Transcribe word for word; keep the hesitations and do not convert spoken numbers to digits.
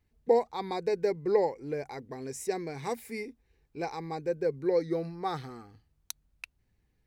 kpɔ amadede blɔ le agbalẽ sia me hafi le amadede blɔ yɔm mahã.